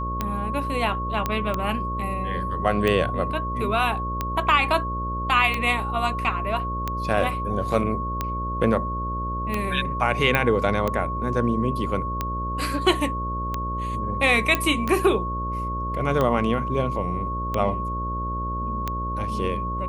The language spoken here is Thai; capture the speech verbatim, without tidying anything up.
อ่าก็คืออยากอยากเป็นแบบนั้นเออเออแบบวันเวอ่ะแบบก็ถือว่าถ้าตายก็ตายในอวกาศได้ปะใช่ใช่ไหมเป็นแบบคนเป็นแบบเออตาเท่น่าดูตาในอวกาศน่าจะมีไม่กี่คนเออเออก็จริงก็ถูกก็น่าจะประมาณนี้วะเรื่องของเราอืมโอเคอืมแต่